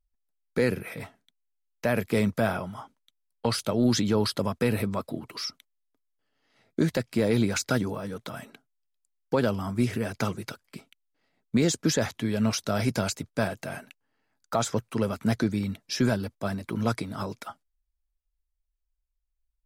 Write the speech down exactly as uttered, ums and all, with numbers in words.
Perhe. Tärkein pääoma. Osta uusi joustava perhevakuutus. Yhtäkkiä Elias tajuaa jotain. Pojalla on vihreä talvitakki. Mies pysähtyy ja nostaa hitaasti päätään. Kasvot tulevat näkyviin syvälle painetun lakin alta.